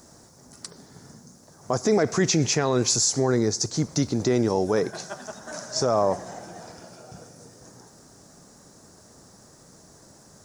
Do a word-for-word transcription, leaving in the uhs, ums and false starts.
Well, I think my preaching challenge this morning is to keep Deacon Daniel awake. So...